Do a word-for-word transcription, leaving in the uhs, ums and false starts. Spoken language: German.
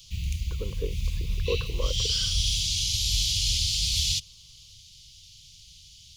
Ton senkt sich automatisch.